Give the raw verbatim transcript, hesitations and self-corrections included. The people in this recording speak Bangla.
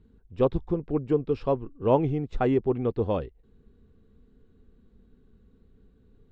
যতক্ষণ পর্যন্ত সব রঙহীন ছাইয়ে পরিণত হয়।